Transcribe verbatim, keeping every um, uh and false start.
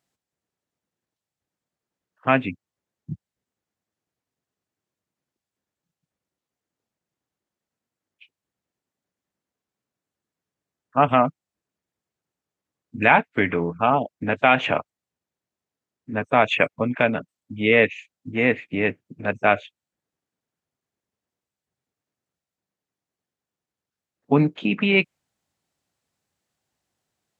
हाँ जी। हाँ, हाँ। ब्लैक विडो, हाँ, नताशा। नताशा उनका ना। Yes, yes, yes. नताशा। उनकी भी एक